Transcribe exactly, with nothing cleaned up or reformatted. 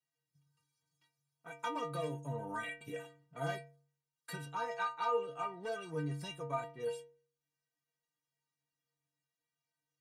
I, I'm gonna go on a rant here, all right? Because I, I, I, I really, when you think about this,